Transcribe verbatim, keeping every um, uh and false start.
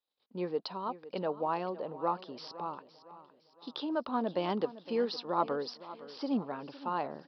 Near the top, in a wild and rocky spot, he came upon a band of fierce robbers sitting round a fire.